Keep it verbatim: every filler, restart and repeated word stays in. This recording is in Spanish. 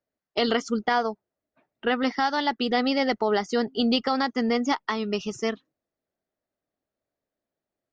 El resultado, reflejado en la pirámide de población, indica una tendencia a envejecer.